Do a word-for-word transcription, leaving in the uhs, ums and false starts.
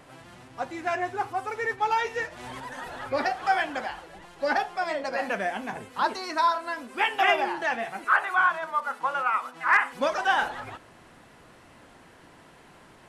අතීතය ඇතුළේ හතර දිනක් බලයිද? කොහෙත්ම වෙන්න බෑ. කොහෙත්ම වෙන්න බෑ. වෙන්න බෑ. අන්න හරි. අතීතය නම් වෙන්න බෑ. වෙන්න බෑ. අනිවාර්යෙන්ම මොක කොලරාව. මොකද?